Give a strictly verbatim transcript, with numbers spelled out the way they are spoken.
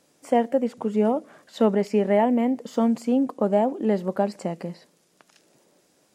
Certa discussió sobre si realment són cinc o deu les vocals txeques.